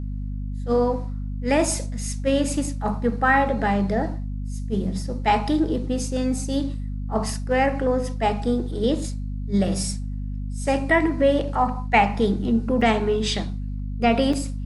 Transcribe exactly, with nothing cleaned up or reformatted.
So less space is occupied by the sphere. So packing efficiency of square closed packing is less. Second way of packing in two dimension, that is